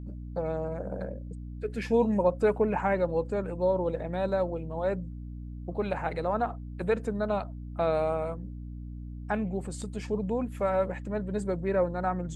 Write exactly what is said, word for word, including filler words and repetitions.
آه، ست شهور مغطيه كل حاجه، مغطيه الايجار والعماله والمواد وكل حاجه. لو انا قدرت ان انا آه، انجو في الست شهور دول، فاحتمال بنسبه كبيره وان انا اعمل